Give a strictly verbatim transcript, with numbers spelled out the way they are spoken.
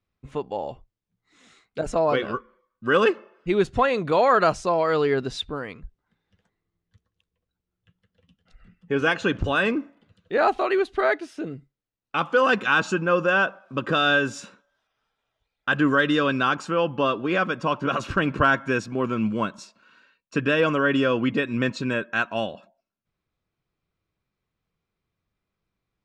football. That's all Wait, I know. R- really? He was playing guard, I saw earlier this spring. He was actually playing? Yeah, I thought he was practicing. I feel like I should know that because I do radio in Knoxville, but we haven't talked about spring practice more than once. Today on the radio, we didn't mention it at all.